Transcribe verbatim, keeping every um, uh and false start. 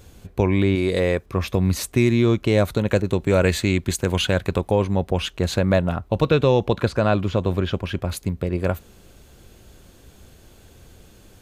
πολύ ε, προς το μυστήριο και αυτό είναι κάτι το οποίο αρέσει πιστεύω σε αρκετό κόσμο όπως και σε μένα. Οπότε το podcast κανάλι τους θα το βρεις όπως είπα στην περιγραφή.